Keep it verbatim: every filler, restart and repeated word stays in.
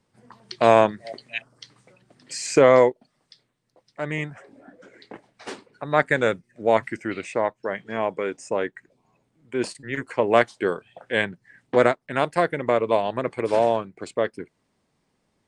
Um, so, I mean, I'm not going to walk you through the shop right now, but it's like this new collector, and what I, and I'm talking about it all. I'm going to put it all in perspective.